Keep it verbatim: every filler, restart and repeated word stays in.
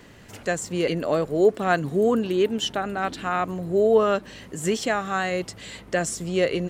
dass wir in Europa einen hohen Lebensstandard haben, hohe Sicherheit, dass wir in